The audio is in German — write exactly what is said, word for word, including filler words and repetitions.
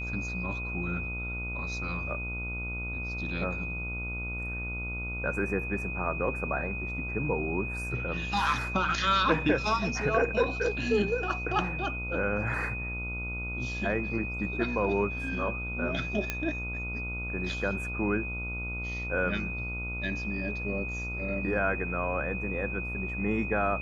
findest du noch cool, außer ja. jetzt die Lakers? Ja. Das ist jetzt ein bisschen paradox, aber eigentlich die Timberwolves. Ähm, ja, ich auch. äh, eigentlich die Timberwolves noch. Ähm, Finde ich ganz cool. Ähm, Anthony Edwards. Ähm, ja, genau. Anthony Edwards finde ich mega.